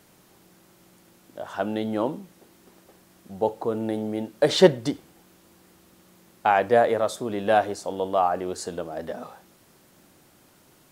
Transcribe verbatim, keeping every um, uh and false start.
nga xam ne ñoom bokkoon nañ min ashaddi aadaai rasulillahi sallallahu alayhi wa sallam adaawa